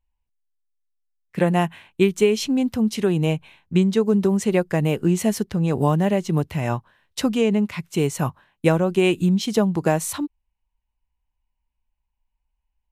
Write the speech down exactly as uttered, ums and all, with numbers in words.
그러나 일제의 식민 통치로 인해 민족운동 세력 간의 의사소통이 원활하지 못하여 초기에는 각지에서 여러 개의 임시정부가 선